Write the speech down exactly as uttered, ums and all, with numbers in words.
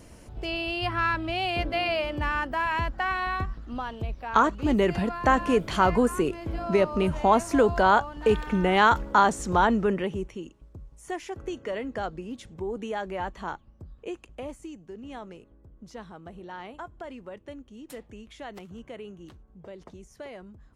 हमें देना दाता मन का। आत्मनिर्भरता के धागों से वे अपने हौसलों का एक नया आसमान बुन रही थी। सशक्तिकरण का बीज बो दिया गया था एक ऐसी दुनिया में जहां महिलाएं अब परिवर्तन की प्रतीक्षा नहीं करेंगी, बल्कि स्वयं